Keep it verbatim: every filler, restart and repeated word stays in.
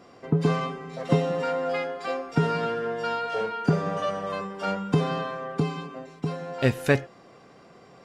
Effetto